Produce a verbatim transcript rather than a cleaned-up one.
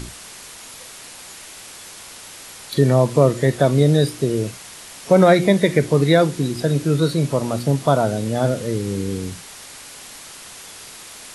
Sino porque también, este, bueno, hay gente que podría utilizar incluso esa información para dañar eh,